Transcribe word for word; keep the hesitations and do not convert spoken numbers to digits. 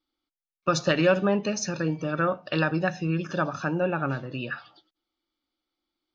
Posteriormente se reintegró en la vida civil trabajando en la ganadería.